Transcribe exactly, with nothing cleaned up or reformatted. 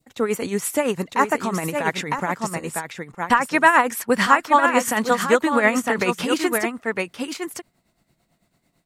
Factories that use safe and ethical manufacturing practices. manufacturing practices. Pack your bags with high-quality essentials you'll be wearing for vacations to